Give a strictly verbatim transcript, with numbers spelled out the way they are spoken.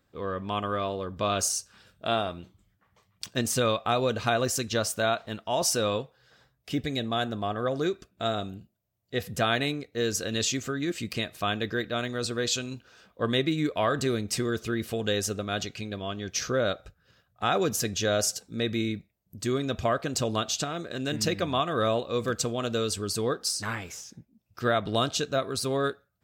or a monorail or bus. Um, and so I would highly suggest that. And also keeping in mind the monorail loop. Um, if dining is an issue for you, if you can't find a great dining reservation, or maybe you are doing two or three full days of the Magic Kingdom on your trip, I would suggest maybe doing the park until lunchtime and then mm. take a monorail over to one of those resorts. Nice. Grab lunch at that resort,